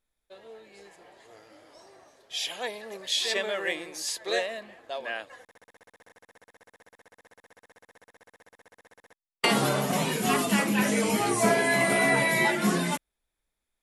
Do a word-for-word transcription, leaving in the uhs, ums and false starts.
Shining, shimmering, splendid. That one. No.